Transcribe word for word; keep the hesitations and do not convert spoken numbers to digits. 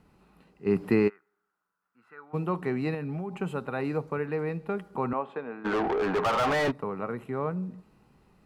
Este, y segundo, que vienen muchos atraídos por el evento y conocen el, el departamento o la región